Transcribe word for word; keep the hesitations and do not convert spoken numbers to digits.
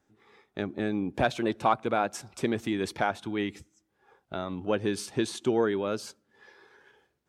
And, and Pastor Nate talked about Timothy this past week, um, what his, his story was.